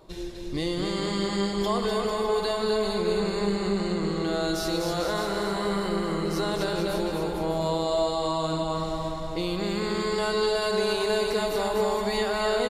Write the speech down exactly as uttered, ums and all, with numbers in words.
من قبل هدى للناس وأنزل الفرقان إن الذين كفروا بآيات